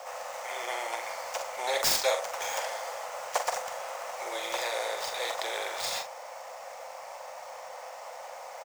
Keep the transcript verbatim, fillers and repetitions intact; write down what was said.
Next up, we have a div